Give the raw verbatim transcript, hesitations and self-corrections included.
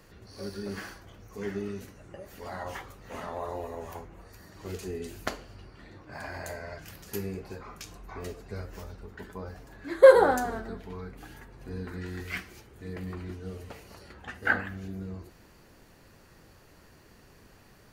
Hoodie, hoodie, wow, wow, wow, wow, wow. Hoodie, ah, tita, tita, pato, papai, pato, papai, ele, ele, menino, menino.